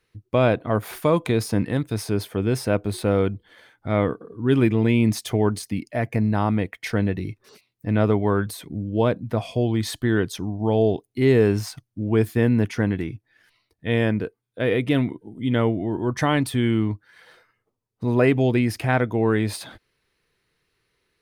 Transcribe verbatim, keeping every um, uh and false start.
But our focus and emphasis for this episode uh, really leans towards the economic trinity. In other words, what the Holy Spirit's role is within the Trinity. And a- again, you know, we're, we're trying to label these categories